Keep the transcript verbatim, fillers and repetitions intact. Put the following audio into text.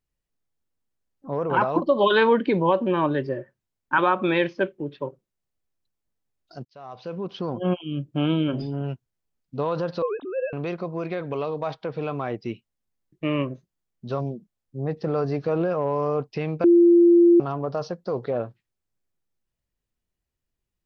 और आपको बताओ। तो बॉलीवुड की बहुत नॉलेज है। अब आप मेरे से पूछो। अच्छा, आपसे पूछूं। हम्म हम्म हम्म, दो हजार चौबीस में रणबीर कपूर की एक ब्लॉकबस्टर फिल्म आई थी हम्म जो मिथोलॉजिकल और थीम पर, नाम बता सकते हो क्या?